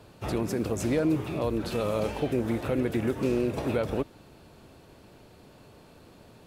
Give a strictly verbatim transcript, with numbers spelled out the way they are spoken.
Sie uns interessieren und äh, gucken, wie können wir die Lücken überbrücken.